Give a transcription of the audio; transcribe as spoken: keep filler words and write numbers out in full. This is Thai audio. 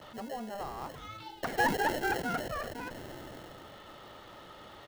น้ำมนต์เหรอ